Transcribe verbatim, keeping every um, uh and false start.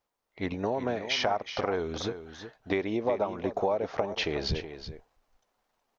Il nome Chartreuse deriva da un liquore francese.